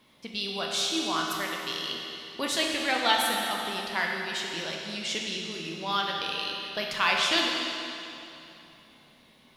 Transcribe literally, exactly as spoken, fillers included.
to be what she wants her to be. Which, like, the real lesson of the entire movie should be, like, you should be who you want to be. Like, Ty should